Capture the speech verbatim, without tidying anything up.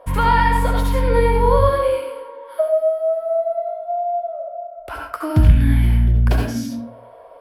Твоя собственной воли, покорная газ.